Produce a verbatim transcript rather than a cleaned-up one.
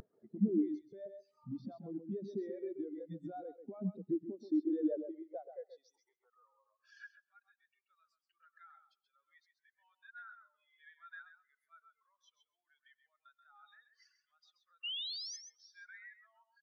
E come Wispe diciamo il piacere di organizzare quanto più possibile le attività calcistiche per loro. A parte di tutta la struttura calcio della Wispe di Modena, non mi rimane altro che fare un grosso augurio di buon Natale, ma soprattutto di un sereno